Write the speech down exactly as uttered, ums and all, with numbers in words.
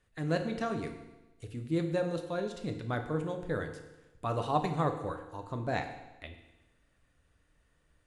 And let me tell you, if you give them the slightest hint of my personal appearance, by the hopping harcourt, I'll come back.